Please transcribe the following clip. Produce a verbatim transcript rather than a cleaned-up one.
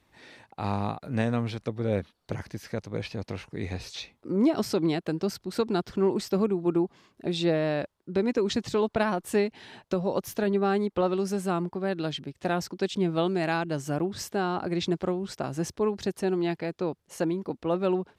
A nejenom, že to bude praktické, to bude ještě trošku i hezčí. Mě osobně tento způsob nadchnul už z toho důvodu, že by mi to ušetřilo práci toho odstraňování plevilu ze zámkové dlažby, která skutečně velmi ráda zarůstá a když neprorůstá ze spodu přece jenom nějaké to semínko plevilu,